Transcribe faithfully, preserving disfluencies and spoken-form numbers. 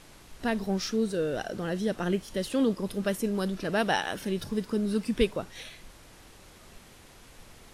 pas grand chose dans la vie à part l'équitation, donc quand on passait le mois d'août là-bas, bah fallait trouver de quoi nous occuper quoi.